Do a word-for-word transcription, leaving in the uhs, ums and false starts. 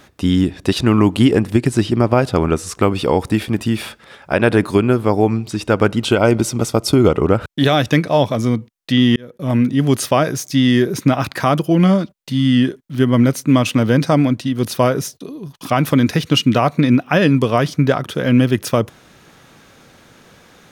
Die Technologie entwickelt sich immer weiter und das ist, glaube ich, auch definitiv einer der Gründe, warum sich da bei D J I ein bisschen was verzögert, oder? Ja, ich denke auch. Also die ähm, Evo zwei ist, die, ist eine acht K Drohne, die wir beim letzten Mal schon erwähnt haben und die Evo zwei ist rein von den technischen Daten in allen Bereichen der aktuellen Mavic zwei